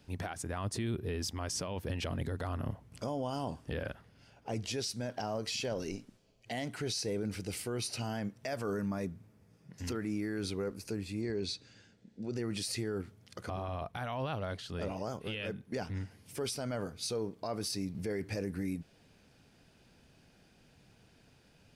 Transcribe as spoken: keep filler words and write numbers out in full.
he passed it down to is myself and Johnny Gargano. Oh, wow. Yeah. I just met Alex Shelley and Chris Sabin for the first time ever in my thirty years or whatever, thirty-two years. They were just here a couple uh, at All Out, actually. At All Out, right? Yeah. Right? Yeah. Mm-hmm. First time ever. So obviously very pedigreed.